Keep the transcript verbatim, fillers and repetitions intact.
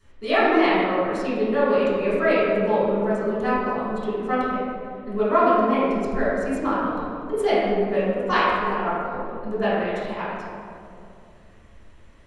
The young man, however, seemed in no way to be afraid of the bold and resolute outlaw who stood in front of him, and when Robin demanded his purse, he smiled, and said it would be better to fight for that article, and the better man to have it.